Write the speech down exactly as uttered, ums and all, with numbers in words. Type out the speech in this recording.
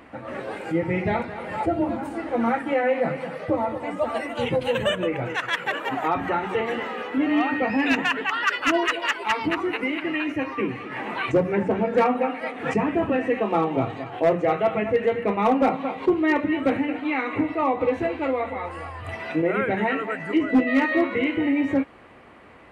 ये बेटा जब वहाँ से कमा के आएगा तो आपके सारे खेतों को भर लेगा। आप जानते हैं मेरी एक बहन है, वो आंखों से देख नहीं सकती। जब मैं शहर जाऊंगा ज्यादा पैसे कमाऊंगा और ज्यादा पैसे जब कमाऊंगा तो मैं अपनी बहन की आंखों का ऑपरेशन करवा पाऊंगा। मेरी बहन इस दुनिया को देख नहीं सकती।